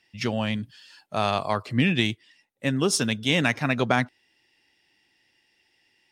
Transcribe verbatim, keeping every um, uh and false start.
join uh, our community. And listen, again, I kind of go back